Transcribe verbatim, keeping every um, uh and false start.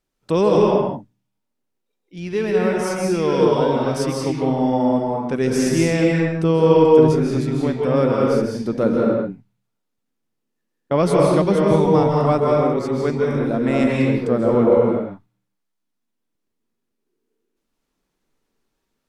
todo. Y deben haber sido algo así como trescientos, trescientos cincuenta dólares en total. Capaz, capaz un poco más, cuatrocientos cincuenta entre la mezcla y toda la bola.